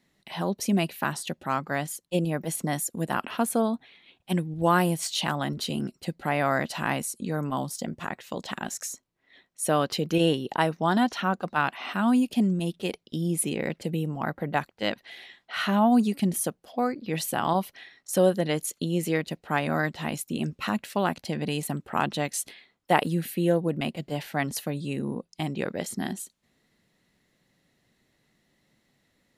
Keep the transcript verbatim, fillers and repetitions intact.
helps you make faster progress in your business without hustle, and why it's challenging to prioritize your most impactful tasks. So today, I want to talk about how you can make it easier to be more productive, how you can support yourself so that it's easier to prioritize the impactful activities and projects that you feel would make a difference for you and your business.